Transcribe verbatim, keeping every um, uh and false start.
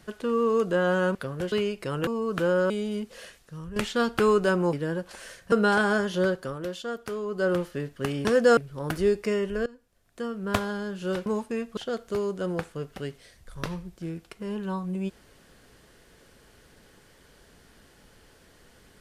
Château d'amour, quand le cri, quand le d'amour, quand le château d'amour, il a dommage, quand le château d'amour fut pris, grand Dieu quel dommage, mon fut pris, château d'amour fut pris, grand Dieu quel ennui.